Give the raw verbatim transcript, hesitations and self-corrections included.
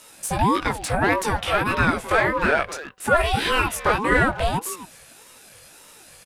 City of Toronto, Canada found that forty hertz binaural beats